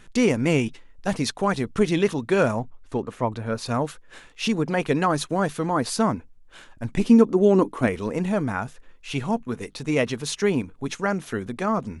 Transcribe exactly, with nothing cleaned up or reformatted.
"Dear me, that is quite a pretty little girl," thought the frog to herself. "She would make a nice wife for my son." And picking up the walnut cradle in her mouth, she hopped with it to the edge of a stream which ran through the garden.